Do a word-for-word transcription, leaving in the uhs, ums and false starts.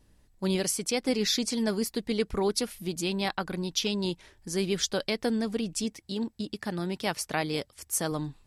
Университеты решительно выступили против введения ограничений, заявив, что это навредит им и экономике Австралии в целом.